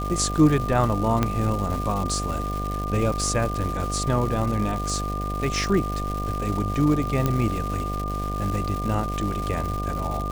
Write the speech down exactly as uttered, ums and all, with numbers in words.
They scooted down a long hill on a bobsled. They upset and got snow down their necks. They shrieked that they would do it again immediately, and they did not do it again at all.